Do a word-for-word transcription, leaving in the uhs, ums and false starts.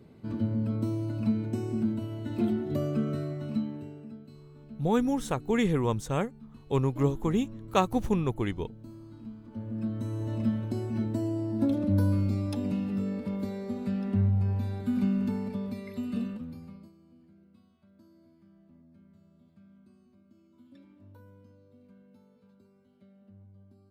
মই মোৰ চাকৰি হেৰুৱাম ছাৰ। অনুগ্ৰহ কৰি কাকো ফোন নকৰিব।